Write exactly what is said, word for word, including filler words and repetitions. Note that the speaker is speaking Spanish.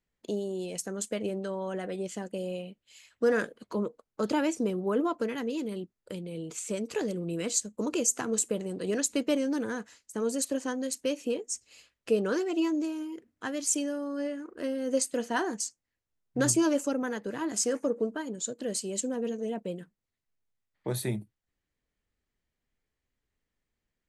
y estamos perdiendo la belleza que... Bueno, como otra vez me vuelvo a poner a mí en el, en el centro del universo. ¿Cómo que estamos perdiendo? Yo no estoy perdiendo nada. Estamos destrozando especies que no deberían de haber sido eh, eh, destrozadas. No ha Mm, sido de forma natural, ha sido por culpa de nosotros y es una verdadera pena. Pues sí.